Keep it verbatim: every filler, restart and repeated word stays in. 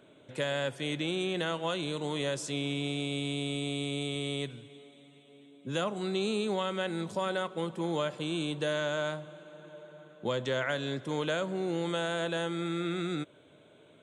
الكافرين غير يسير ذرني ومن خلقت وحيدا وجعلت له مالا